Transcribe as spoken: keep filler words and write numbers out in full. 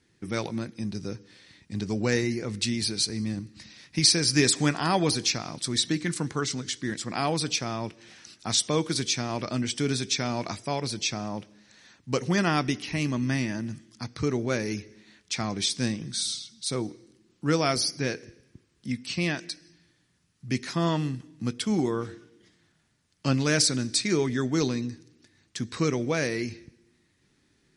development into the into the way of Jesus. Amen. He says this, when I was a child, so he's speaking from personal experience. When I was a child, I spoke as a child, I understood as a child, I thought as a child. But when I became a man, I put away childish things. So realize that you can't become mature unless and until you're willing to put away